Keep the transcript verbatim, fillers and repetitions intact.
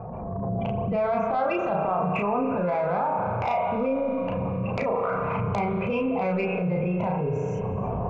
There are stories about John Pereira, Edwin Cook, and King Eric in the database.